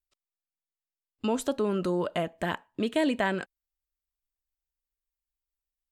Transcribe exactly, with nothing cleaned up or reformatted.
Musta tuntuu, että mikäli tämän